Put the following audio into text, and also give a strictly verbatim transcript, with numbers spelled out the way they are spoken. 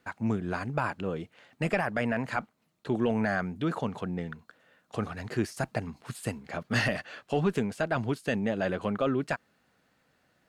หลักหมื่นล้านบาทเลยในกระดาษใบนั้นครับถูกลงนามด้วยคนคนหนึ่งคนคนนั้นคือซัดดัมฮุสเซนครับแม่พอพูดถึงซัดดัมฮุสเซนเนี่ยหลายๆคนก็รู้จัก